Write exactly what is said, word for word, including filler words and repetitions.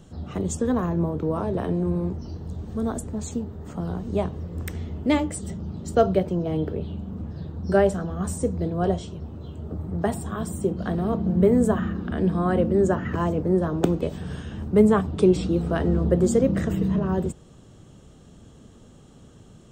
حنشتغل على الموضوع لانه ما ناقصنا شيء. ف yeah next stop getting angry guys. عم عصب من ولا شيء، بس عصب انا بنزح نهاري، بنزح حالي، بنزح مودي، بنزح كل شيء. فانه بدي اجرب خفف هالعاده.